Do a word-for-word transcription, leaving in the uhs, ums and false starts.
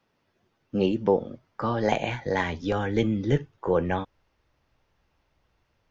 Nghĩ bụng có lẽ là do linh lực của nó